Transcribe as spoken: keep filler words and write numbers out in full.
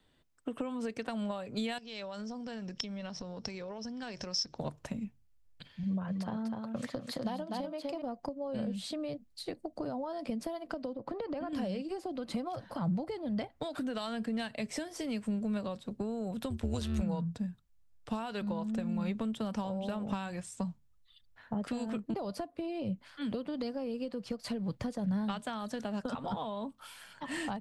그러면서 이렇게 딱 뭔가 이야기의 완성되는 느낌이라서 되게 여러 생각이 들었을 것 같아. 맞아. 맞아. 그럼 저, 나름, 나름 재밌게 재밌... 봤고 뭐 음. 열심히 찍었고 영화는 괜찮으니까 너도 근데 내가 음. 다 얘기해서 너 제목 그거 안 보겠는데? 어 근데 나는 그냥 액션씬이 궁금해가지고 좀 보고 싶은 음. 것 같아. 봐야 될 것 음. 같아. 뭔가 이번 주나 다음 어. 주에 한번 봐야겠어. 맞아. 그, 그, 근데 어차피 응. 너도 내가 얘기해도 기억 잘 못하잖아. 맞아. 어차피 나 다 까먹어.